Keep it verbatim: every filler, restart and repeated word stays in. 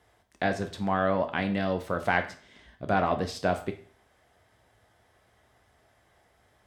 as of tomorrow, I know for a fact about all this stuff.